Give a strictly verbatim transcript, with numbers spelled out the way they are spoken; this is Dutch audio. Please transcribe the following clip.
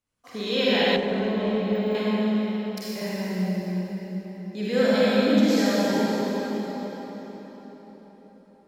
Creëren. Um, je wil en je moet jezelf ook